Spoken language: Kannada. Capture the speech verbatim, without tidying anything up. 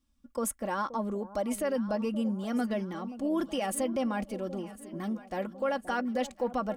ಅದಕ್ಕೋಸ್ಕರ ಅವ್ರು ಪರಿಸರದ್ ಬಗೆಗಿನ್ ನಿಯಮಗಳ್ನ ಪೂರ್ತಿ ಅಸಡ್ಡೆ ಮಾಡ್ತಿರೋದು ನಂಗ್ ತಡ್ಕೊಳಕ್ಕಾಗ್ದಷ್ಟ್ ಕೋಪ ಬರ್ತಿದೆ.